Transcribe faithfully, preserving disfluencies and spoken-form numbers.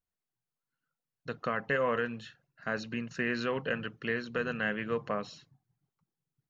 The Kate Orange has been phased out and replaced by the Navigo Pass.